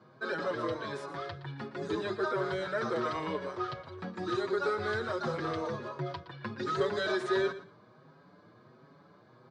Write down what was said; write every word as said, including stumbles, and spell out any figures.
never promise. You got a man at the over. You got a man at the over. You can get it safe.